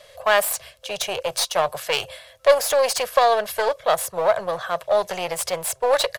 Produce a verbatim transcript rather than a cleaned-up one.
Quest due to its geography. Those stories to follow in full, plus more, and we'll have all the latest in sport